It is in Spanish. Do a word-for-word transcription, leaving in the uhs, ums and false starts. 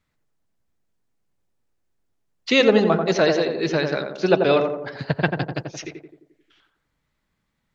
Sí, es la misma, esa, esa, esa, esa, pues es la peor. Sí.